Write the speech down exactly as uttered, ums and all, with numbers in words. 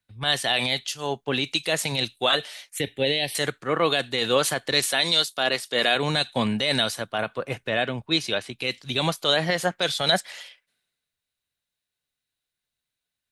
Más, han hecho políticas en el cual se puede hacer prórrogas de dos a tres años para esperar una condena, o sea, para po- esperar un juicio. Así que, digamos, todas esas personas